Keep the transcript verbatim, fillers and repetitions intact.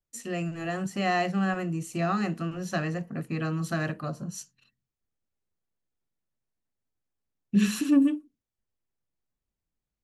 La ignorancia es una bendición, entonces a veces prefiero no saber cosas.